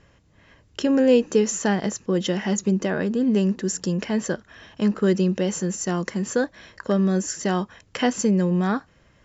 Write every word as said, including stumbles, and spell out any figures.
cumulative sun exposure has been directly linked to skin cancer including basal cell cancer squamous cell carcinoma